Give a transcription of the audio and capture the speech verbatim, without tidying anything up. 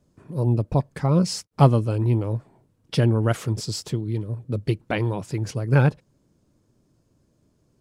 on the podcast, other than, you know, general references to, you know, the Big Bang or things like that.